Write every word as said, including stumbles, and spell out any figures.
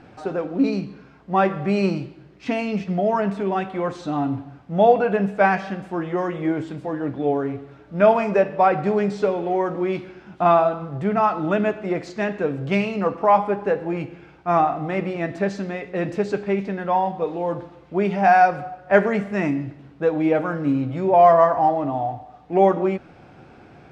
so that we might be changed more into like your Son, molded and fashioned for your use and for your glory, knowing that by doing so, Lord, we uh, do not limit the extent of gain or profit that we uh, maybe anticipate, anticipate in it all, but Lord, we have everything that we ever need. You are our all in all. Lord, we